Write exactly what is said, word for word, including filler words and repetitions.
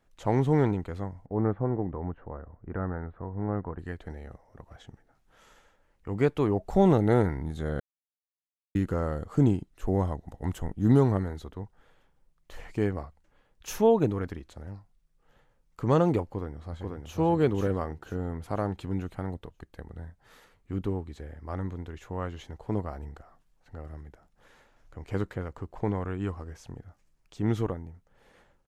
정송현님께서 오늘 선곡 너무 좋아요. 일하면서 흥얼거리게 되네요 라고 하십니다. 요게 또 요 코너는 이제 우리가 흔히 좋아하고 막 엄청 유명하면서도 되게 막 추억의 노래들이 있잖아요. 그만한 게 없거든요 사실. 없거든요, 추억의 사실. 노래만큼 사람 기분 좋게 하는 것도 없기 때문에 유독 이제 많은 분들이 좋아해 주시는 코너가 아닌가 생각을 합니다. 그럼 계속해서 그 코너를 이어가겠습니다. 김소라님,